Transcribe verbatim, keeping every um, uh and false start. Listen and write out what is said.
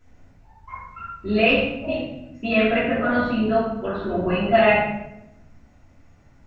Leite siempre fue conocido por su buen carácter.